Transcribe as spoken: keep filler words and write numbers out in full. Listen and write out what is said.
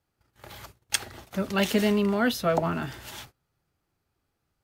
Don't like it anymore, so I want to